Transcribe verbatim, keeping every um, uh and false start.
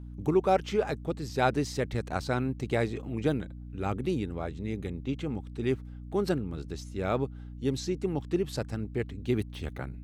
گلوکار چھِ اَکہِ کھۄتہٕ زِیٛادٕ سٮ۪ٹ ہٮ۪تھ آسان تِکیٛازِ اوٚنٛگجن لاگنہٕ یِنہٕ واجیٚنہِ گھنٹی چھِ مُختٔلِف کُنٛزن منٛز دٔستِیاب، ییٚمہِ سۭتۍ تِم مُختٔلِف سطحن پٮ۪ٹھ گٮ۪وِتھ چھِ ہٮ۪کان۔